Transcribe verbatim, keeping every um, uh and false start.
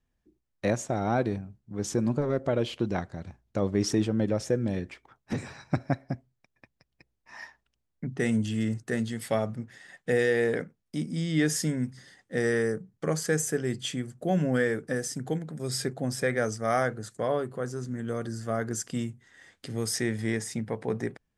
Essa área você nunca vai parar de estudar, cara. Talvez seja melhor ser médico. Entendi, entendi, Fábio. É, e, e, assim, é, processo seletivo, como é, é, assim, como que você consegue as vagas? Qual e quais as melhores vagas que, que você vê assim para poder